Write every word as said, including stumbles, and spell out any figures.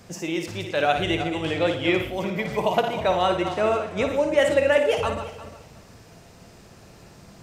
Series की तरह ही देखने को मिलेगा। ये फोन भी बहुत ही कमाल दिखता है। ये फोन भी ऐसा लग रहा है कि अब